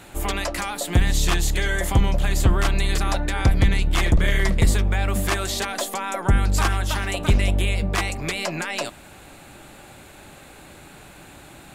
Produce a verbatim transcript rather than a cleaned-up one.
From the cops, man, that shit scary. From a place of real niggas all die, man, they get buried. It's a battlefield, shots fire around town, trying to get that get back midnight.